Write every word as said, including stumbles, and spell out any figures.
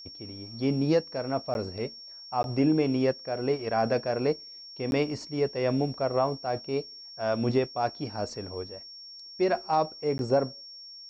के लिए। ये नियत करना फ़र्ज़ है। आप दिल में नियत कर ले, इरादा कर ले कि मैं इसलिए तयम्मुम कर रहा हूँ ताकि मुझे पाकी हासिल हो जाए। फिर आप एक ज़रब